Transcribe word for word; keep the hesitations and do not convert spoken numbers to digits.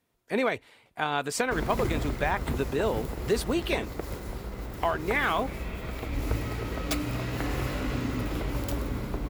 Anyway, uh, the Senate Republicans who backed the bill this weekend are now